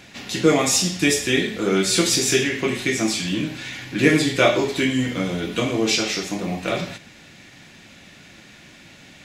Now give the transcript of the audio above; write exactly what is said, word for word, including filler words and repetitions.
qui peuvent ainsi tester euh, sur ces cellules productrices d'insuline les résultats obtenus euh, dans nos recherches fondamentales.